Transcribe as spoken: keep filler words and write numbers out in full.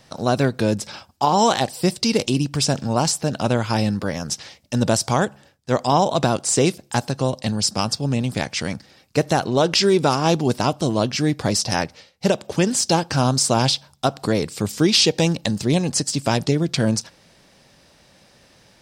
leather goods, all at fifty to eighty percent less than other high-end brands. And the best part? They're all about safe, ethical, and responsible manufacturing. Get that luxury vibe without the luxury price tag. Hit up quince.com slash upgrade for free shipping and three sixty-five day returns.